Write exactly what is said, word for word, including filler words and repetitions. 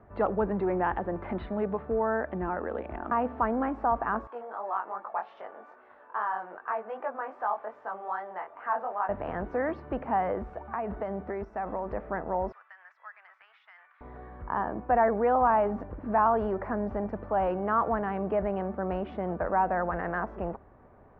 wasn't doing that as intentionally before, and now I really am. I find myself asking a lot more questions. Um, I think of myself as someone that has a lot of answers because I've been through several different roles within this organization. Um, but I realize value comes into play not when I'm giving information, but rather when I'm asking questions.